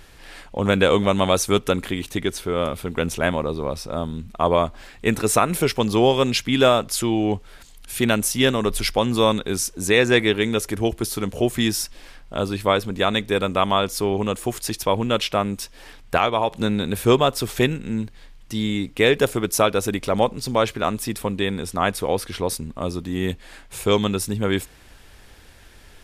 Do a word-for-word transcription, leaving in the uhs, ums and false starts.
Und wenn der irgendwann mal was wird, dann kriege ich Tickets für, für einen Grand Slam oder sowas. Ähm, aber interessant für Sponsoren, Spieler zu finanzieren oder zu sponsern, ist sehr, sehr gering. Das geht hoch bis zu den Profis. Also ich weiß mit Yannick, der dann damals so hundertfünfzig, zweihundert stand, da überhaupt eine, eine Firma zu finden, die Geld dafür bezahlt, dass er die Klamotten zum Beispiel anzieht, von denen ist nahezu ausgeschlossen. Also die Firmen, das ist nicht mehr wie